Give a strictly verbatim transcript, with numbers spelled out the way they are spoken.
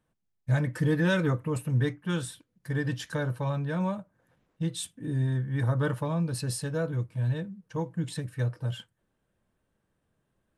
Yani krediler de yok dostum. Bekliyoruz kredi çıkar falan diye ama hiç e, bir haber falan da ses seda da yok yani. Çok yüksek fiyatlar.